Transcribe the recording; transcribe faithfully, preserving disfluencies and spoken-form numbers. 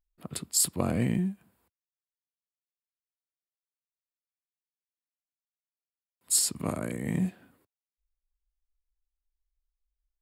Also zwei. Zwei.